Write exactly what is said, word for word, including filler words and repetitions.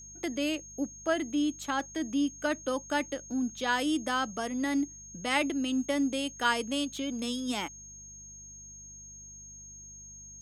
दे उप्पर दी छत्त दी घट्टोघट्ट ऊँचाई दा बर्णन बैडमिँटन दे कायदें च नेईं ऐ।